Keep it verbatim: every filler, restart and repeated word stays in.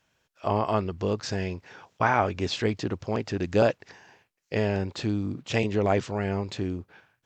on, on the book, saying, wow, you get straight to the point, to the gut, and to change your life around, to